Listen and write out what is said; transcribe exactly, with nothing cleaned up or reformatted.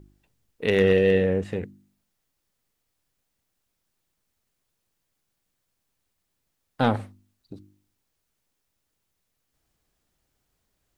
E, sì. Ah,